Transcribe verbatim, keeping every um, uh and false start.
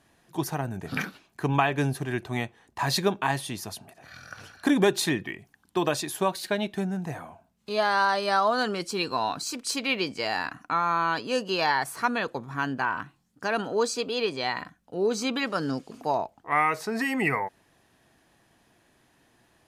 잊고 살았는데 그 맑은 소리를 통해 다시금 알 수 있었습니다. 그리고 며칠 뒤 또다시 수학 시간이 됐는데요. 야, 야, 오늘 며칠이고? 십칠 일이지. 아, 여기야 삼 일 곱한다. 그럼 오십일이지. 오십일 번 누구고? 아, 선생님이요.